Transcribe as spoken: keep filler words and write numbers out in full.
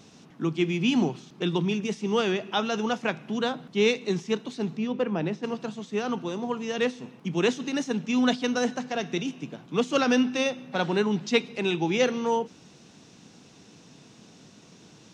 Lo que vivimos el dos mil diecinueve habla de una fractura que en cierto sentido permanece en nuestra sociedad, no podemos olvidar eso. Y por eso tiene sentido una agenda de estas características. No es solamente para poner un check en el gobierno,